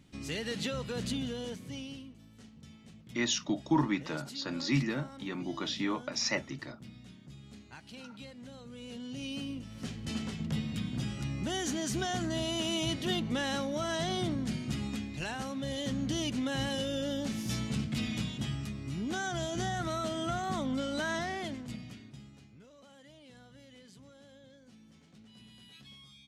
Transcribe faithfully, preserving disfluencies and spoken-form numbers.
És cucúrbita, senzilla i amb vocació ascètica.